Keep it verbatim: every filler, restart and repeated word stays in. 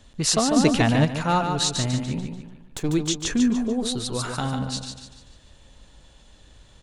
Beside the cannon a cart was standing, to which two horses were harnessed.